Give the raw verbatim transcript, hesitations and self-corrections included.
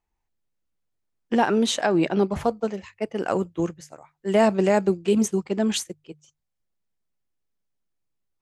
لا مش قوي، انا بفضل الحاجات الاوت دور بصراحه، لعب لعب وجيمز وكده مش سكتي.